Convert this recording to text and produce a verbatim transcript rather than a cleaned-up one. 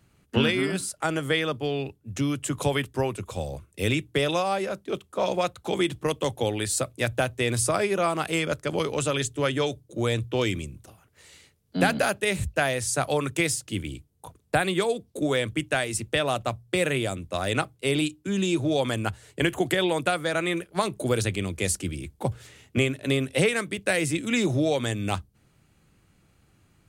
Players mm-hmm. unavailable due to COVID protocol. Eli pelaajat, jotka ovat COVID-protokollissa ja täten sairaana eivätkä voi osallistua joukkueen toimintaan. Mm-hmm. Tätä tehtäessä on keskiviikko. Tämän joukkueen pitäisi pelata perjantaina, eli ylihuomenna. Ja nyt kun kello on tämän verran, niin Vancouverissakin on keskiviikko. Niin, niin heidän pitäisi ylihuomenna